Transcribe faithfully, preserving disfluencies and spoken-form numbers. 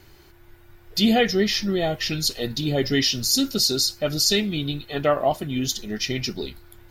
Dehydration reactions and dehydration synthesis have the same meaning and are often used interchangeably.